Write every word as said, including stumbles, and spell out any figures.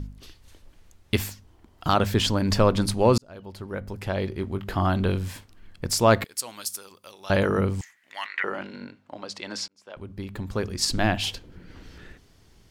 if artificial intelligence was able to replicate, it would kind of, it's like, it's almost a, a layer of wonder and almost innocence that would be completely smashed.